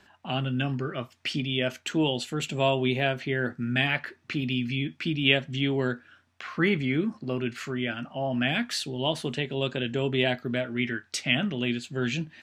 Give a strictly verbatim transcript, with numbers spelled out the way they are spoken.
on a number of P D F tools. First of all, we have here Mac P D F Viewer Preview, loaded free on all Macs. We'll also take a look at Adobe Acrobat Reader ten, the latest version.